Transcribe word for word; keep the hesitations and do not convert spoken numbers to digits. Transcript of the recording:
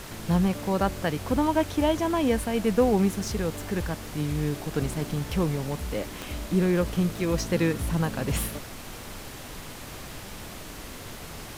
なめこだったり、子供が嫌いじゃない野菜でどうお味噌汁を作るかっていうことに最近興味を持っていろいろ研究をしてる最中です。